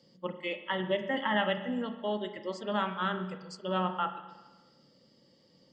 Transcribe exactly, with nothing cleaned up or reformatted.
porque al, verte, al haber tenido todo y que todo se lo daba mami, que todo se lo daba papi,